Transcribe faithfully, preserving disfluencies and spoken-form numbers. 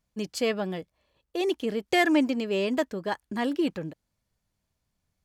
നിക്ഷേപങ്ങൾ എനിക്ക് റിട്ടയർമെൻറിന് വേണ്ട തുക നൽകിയിട്ടുണ്ട്.